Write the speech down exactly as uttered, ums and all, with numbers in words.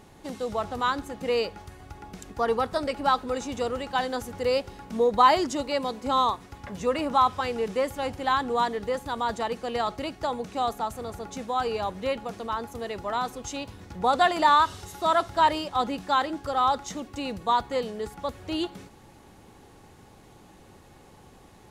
किंतु वर्तमान से परिवर्तन देखा मिली। जरूरीकालीन स्थिति मोबाइल जोगे जोड़ी होगापी निर्देश रही नुआ निर्देशनामा जारी कले अतिरिक्त मुख्य शासन सचिव। ये अपडेट वर्तमान समय बड़ा आसुची बदलिला सरकारी अधिकारी छुट्टी बातिल निष्पत्ति।